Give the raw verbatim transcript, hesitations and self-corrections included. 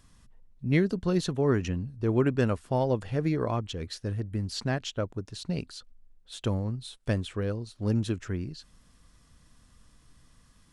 Near the place of origin, there would have been a fall of heavier objects that had been snatched up with the snakes: stones, fence rails, limbs of trees.